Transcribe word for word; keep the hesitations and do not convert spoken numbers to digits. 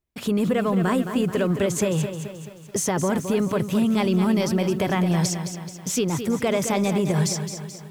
Ginebra Bombay Citron Pressé. Sabor cien por cien a limones mediterráneos. Sin azúcares añadidos.